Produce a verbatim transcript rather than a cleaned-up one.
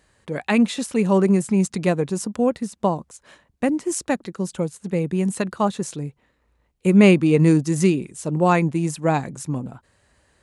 After anxiously holding his knees together to support his box, bent his spectacles towards the baby and said cautiously, "It may be a new disease. Unwind these rags, Mona."